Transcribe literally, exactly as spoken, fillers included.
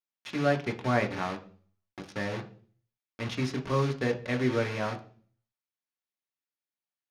She liked a quiet house, it said, and she supposed that everybody else